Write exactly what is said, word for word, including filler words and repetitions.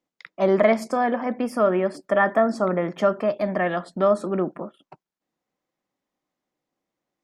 El resto de los episodios tratan sobre el choque entre los dos grupos.